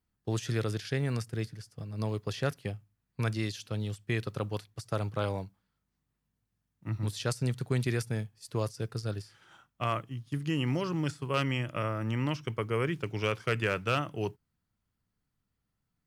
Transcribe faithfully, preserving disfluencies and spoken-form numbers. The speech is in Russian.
получили разрешение на строительство на новой площадке, надеясь, что они успеют отработать по старым правилам. Угу. Но сейчас они в такой интересной ситуации оказались. А, Евгений, можем мы с вами а, немножко поговорить, так уже отходя, да, от